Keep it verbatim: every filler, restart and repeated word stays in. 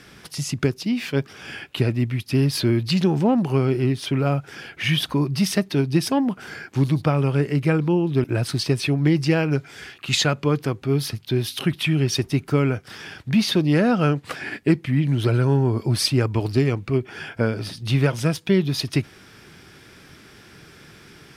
participatif qui a débuté ce dix novembre et cela jusqu'au dix-sept décembre. Vous nous parlerez également de l'association Médiane qui chapeaute un peu cette structure et cette école buissonnière. Et puis nous allons aussi aborder un peu euh, divers aspects de cette école.